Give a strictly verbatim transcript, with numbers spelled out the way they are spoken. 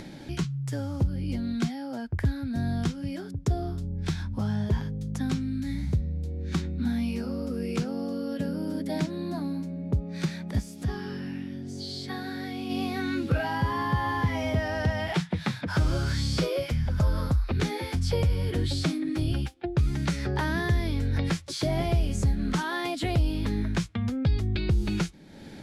と夢は叶うよと笑ったね。迷う夜でも The stars shine brighter 星を目印に I'm chasing my dream